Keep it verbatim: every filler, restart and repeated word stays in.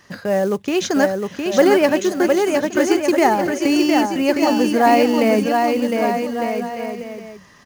локейшенах. Валерия, я хочу спросить, я хочу спросить тебя. Ты приехала в Израиль